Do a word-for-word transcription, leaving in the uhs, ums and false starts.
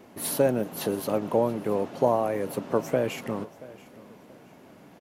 Sentences I'm going to apply as a professional.